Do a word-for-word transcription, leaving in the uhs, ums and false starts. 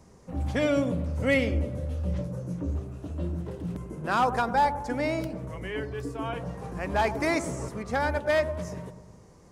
two, three. Now come back to me. From here, this side. And like this, we turn a bit.